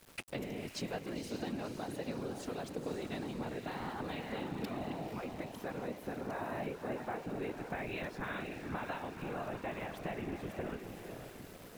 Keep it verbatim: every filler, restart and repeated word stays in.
etxi bat dizuten gaur bazeri buruz solastuko diren Aimar eta Maite. Maitek zerbait zerbait aipatu dit eta egia esan badagokio baita ere asteari dituzten hori.